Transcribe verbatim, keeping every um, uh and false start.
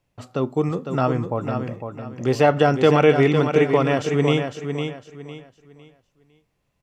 वास्तव को नाम इम्पोर्टेंट है। वैसे आप जानते हो हमारे रेल मंत्री कौन है? अश्विनी अश्विनी